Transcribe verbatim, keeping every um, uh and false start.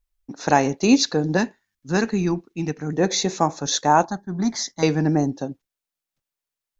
Frije tiidskunde wurke hjoed yn de produksje fan ferskate publiksevenementen.